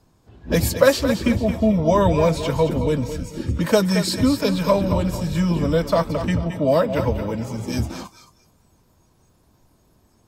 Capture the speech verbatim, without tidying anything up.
Especially people who were once Jehovah's Witnesses. Because the excuse that Jehovah's Witnesses use when they're talking to people who aren't Jehovah's Witnesses is,